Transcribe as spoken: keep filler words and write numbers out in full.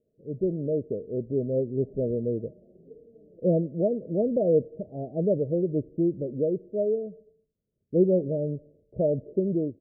It didn't make it. It didn't. It just never made it. And one, one by a, uh, I've never heard of this group, but Yay Slayer, they wrote one called Fingers